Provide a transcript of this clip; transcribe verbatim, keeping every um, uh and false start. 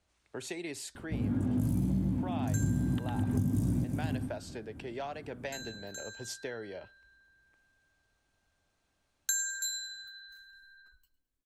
Mercedes screamed, cried, laughed, and manifested a chaotic abandonment of hysteria.